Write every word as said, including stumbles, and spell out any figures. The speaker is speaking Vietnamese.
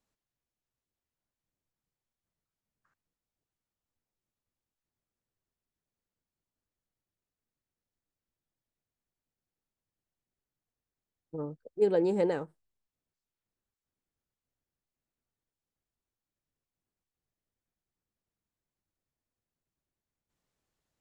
Ừ. Như là như thế nào?